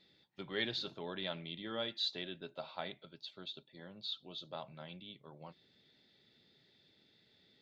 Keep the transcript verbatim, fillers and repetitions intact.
The greatest authority on meteorites stated that the height of its first appearance was about ninety or one.